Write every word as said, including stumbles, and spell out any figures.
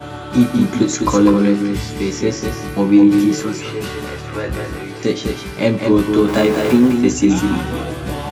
It includes collaborative spaces, mobility solutions, as well as research and prototyping facilities.